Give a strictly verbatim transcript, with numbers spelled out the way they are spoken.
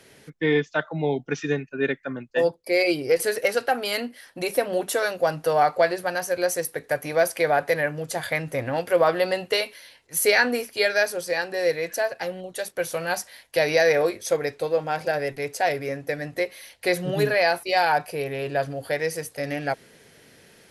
que está como presidenta directamente. Ok, eso, es, eso también dice mucho en cuanto a cuáles van a ser las expectativas que va a tener mucha gente, ¿no? Probablemente sean de izquierdas o sean de derechas, hay muchas personas que a día de hoy, sobre todo más la derecha, evidentemente, que es muy Ujú. reacia a que las mujeres estén en la